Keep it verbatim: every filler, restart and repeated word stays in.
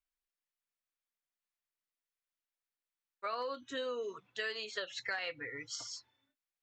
Road to thirty subscribers.